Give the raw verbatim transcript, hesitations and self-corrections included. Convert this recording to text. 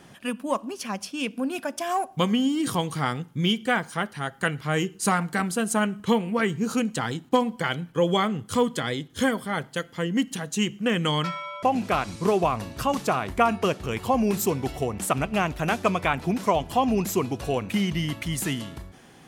หรือพวกมิจฉาชีพมูนี่ก็เจ้าบ่มีของขลังมีก้าคาถากันภัยสามกำสั้นๆท่องไว้ให้ขึ้นใจป้องกันระวังเข้าใจแคล้วคลาดจากภัยมิจฉาชีพแน่นอนป้องกันระวังเข้าใจการเปิดเผยข้อมูลส่วนบุคคลสำนักงานคณะกรรมการคุ้มครองข้อมูลส่วนบุคคล พี ดี พี ซี